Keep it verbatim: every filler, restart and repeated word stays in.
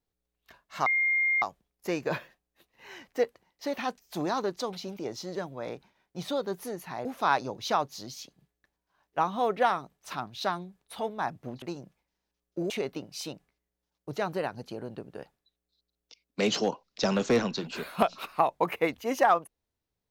好，好，这个这，所以他主要的重心点是认为你所有的制裁无法有效执行，然后让厂商充满不定、无确定性。我这样这两个结论对不对？没错，讲得非常正确。好 ，OK， 接下来我们